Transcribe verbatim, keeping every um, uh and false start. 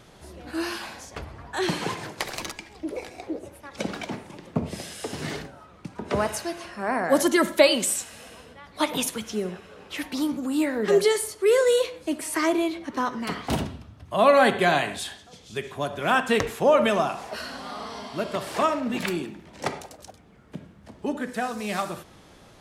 What's with her? What's with your face? What is with you? You're being weird. I'm just really excited about math. All right, guys. The quadratic formula. Let the fun begin. Who could tell me how the